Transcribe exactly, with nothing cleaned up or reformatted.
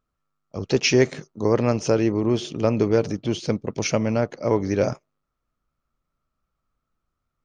Hautetsiek gobernantzari buruz landu behar dituzten proposamenak hauek dira.